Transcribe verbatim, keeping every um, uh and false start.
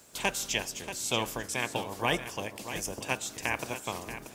Touch gestures. So for example, a right click is a touch tap of the phone.